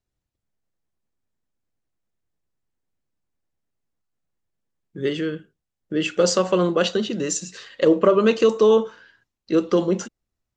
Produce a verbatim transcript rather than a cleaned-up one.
Vejo, vejo o pessoal falando bastante desses. É, o problema é que eu tô, eu tô muito